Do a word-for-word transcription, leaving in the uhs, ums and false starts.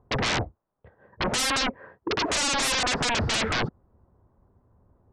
And finally, you can follow me on the socials.